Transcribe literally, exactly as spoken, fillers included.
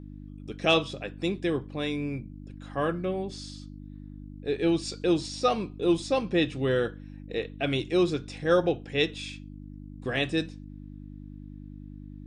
the Cubs, I think they were playing the Cardinals. It, it was it was some it was some pitch where it, I mean it was a terrible pitch, granted.